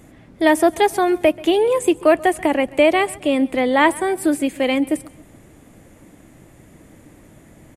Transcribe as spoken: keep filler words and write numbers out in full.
Las otras son pequeñas y cortas carreteras que entrelazan sus diferentes